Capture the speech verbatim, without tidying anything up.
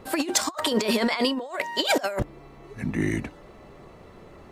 for you talking to him anymore either. Indeed.